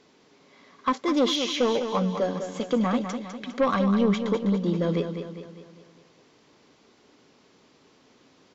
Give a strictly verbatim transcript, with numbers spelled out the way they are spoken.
After this show on the second night, people I knew told me they love it.